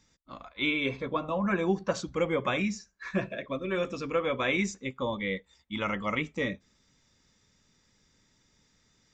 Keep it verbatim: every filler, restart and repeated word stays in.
Ah, y es que cuando a uno le gusta su propio país, cuando a uno le gusta su propio país, es como que, y lo recorriste.